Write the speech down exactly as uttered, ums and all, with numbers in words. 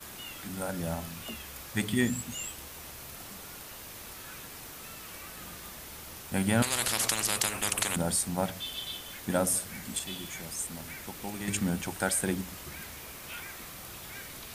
Güzel ya. Peki ya genel olarak haftanın zaten dört günü dersin var. Biraz şey geçiyor aslında. Çok dolu geçmiyor. Çok derslere git.